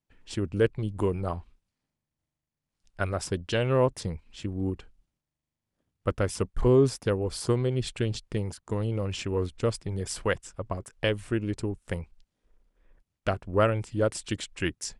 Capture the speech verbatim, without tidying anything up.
she would let me go now. And as a general thing, she would. But I suppose there were so many strange things going on, she was just in a sweat about every little thing that weren't yardstick straight